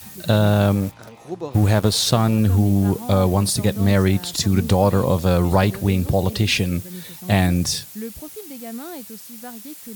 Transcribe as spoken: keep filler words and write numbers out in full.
um, who have a son who uh, wants to get married to the daughter of a right-wing politician, and